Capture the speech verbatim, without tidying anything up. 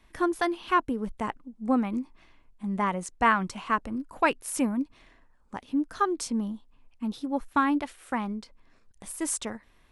becomes unhappy with that woman, and that is bound to happen quite soon, let him come to me, and he will find a friend, a sister,